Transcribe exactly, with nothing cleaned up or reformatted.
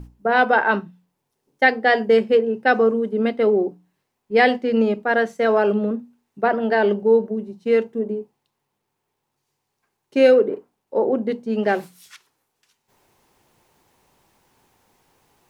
Baba am caggal de heɗi kabaruji meteo yaltini parasewal mun baɗngal gobuji certuɗi kewɗe o udditingal.